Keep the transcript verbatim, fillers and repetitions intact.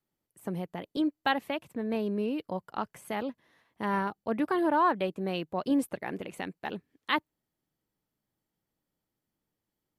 som heter Imperfekt med mig My och Axel. Uh, och du kan höra av dig till mig på Instagram till exempel. At